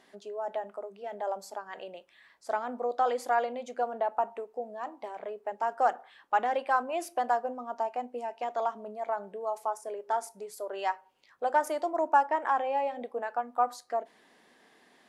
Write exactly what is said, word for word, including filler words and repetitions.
jiwa dan kerugian dalam serangan ini. Serangan brutal Israel ini juga mendapat dukungan dari Pentagon. Pada hari Kamis, Pentagon mengatakan pihaknya telah menyerang dua fasilitas di Suriah. Lokasi itu merupakan area yang digunakan Korps Gardenia